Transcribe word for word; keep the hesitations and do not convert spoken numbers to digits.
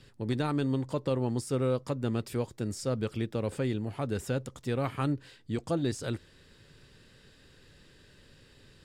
وبدعم من قطر ومصر قدمت في وقت سابق لطرفي المحادثات اقتراحا يقلص